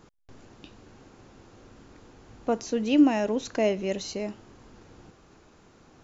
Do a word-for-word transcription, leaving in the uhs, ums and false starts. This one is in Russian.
подсудимая русская версия